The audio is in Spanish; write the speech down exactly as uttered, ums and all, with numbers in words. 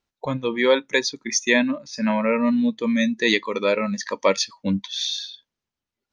Cuando vio al preso cristiano, se enamoraron mutuamente y acordaron escaparse juntos.